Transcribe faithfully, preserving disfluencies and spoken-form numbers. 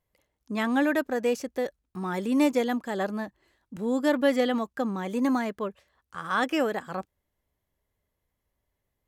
ഞങ്ങളുടെ പ്രദേശത്ത് മലിനജലം കലർന്ന് ഭൂഗർഭജലം ഒക്കെ മലിനമായപ്പോൾ ആകെ ഒരു അറപ്പ്.